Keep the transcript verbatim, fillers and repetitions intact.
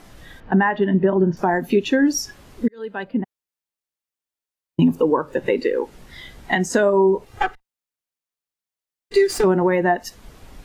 imagine and build inspired futures, really by connecting of the work that they do. And so do so in a way that